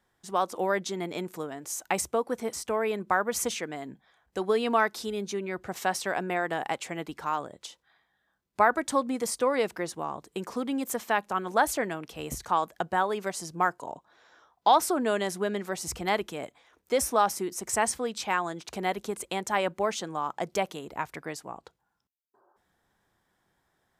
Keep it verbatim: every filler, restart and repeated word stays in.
as well as origin and influence, I spoke with historian Barbara Sicherman, the William R. Keenan Junior Professor Emerita at Trinity College. Barbara told me the story of Griswold, including its effect on a lesser-known case called Abelli versus Markle. Also known as Women versus Connecticut, this lawsuit successfully challenged Connecticut's anti-abortion law a decade after Griswold.